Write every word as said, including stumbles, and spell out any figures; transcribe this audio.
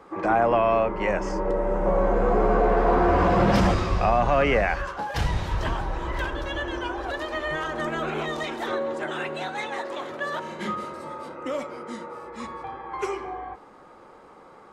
Dialogue, yes. Oh, yeah.